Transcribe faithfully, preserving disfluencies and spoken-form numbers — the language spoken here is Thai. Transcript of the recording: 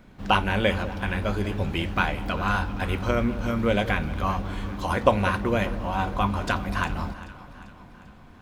ตามนั้นเลยครับอันนั้นก็คือที่ผมบีบไปแต่ว่าอันนี้เพิ่มเพิ่มด้วยแล้วกันก็ขอให้ตรงมาร์กด้วยเพราะว่ากล้องเขาจับไม่ทันเนาะ